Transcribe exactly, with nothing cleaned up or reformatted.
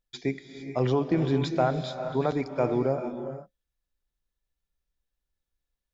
els últims instants d'una dictadura